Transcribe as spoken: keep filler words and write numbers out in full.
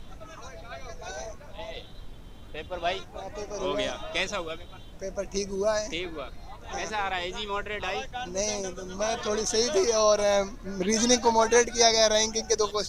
Paper भाई paper हो गया, कैसा हुआ पेपर? पेपर ठीक हुआ है। ठीक हुआ, कैसा आ रहा है? इजी मॉडरेट आई? नहीं, तो मैं थोड़ी सही थी और रीजनिंग को मॉडरेट किया गया, रैंकिंग के दो क्वेश्चन